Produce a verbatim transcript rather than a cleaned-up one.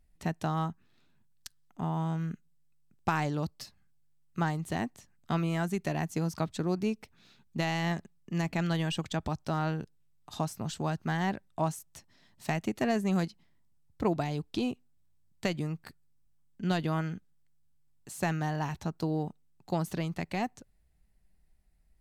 tehát a, a pilot mindset, ami az iterációhoz kapcsolódik, de nekem nagyon sok csapattal hasznos volt már azt feltételezni, hogy próbáljuk ki, tegyünk nagyon szemmel látható constrainteket